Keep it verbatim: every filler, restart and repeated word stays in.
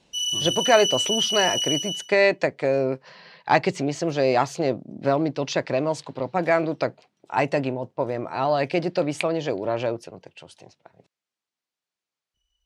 Hm. Že pokiaľ je to slušné a kritické, tak aj keď si myslím, že jasne veľmi točia kremelskú propagandu, tak aj tak im odpoviem. Ale keď je to vyslovene, že uražajúce, no tak čo s tým spravím?